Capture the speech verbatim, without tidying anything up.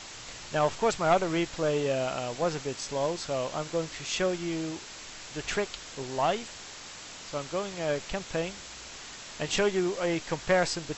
Now, of course, my other replay uh, uh, was a bit slow, so I'm going to show you the trick live. So I'm going uh, campaign and show you a comparison between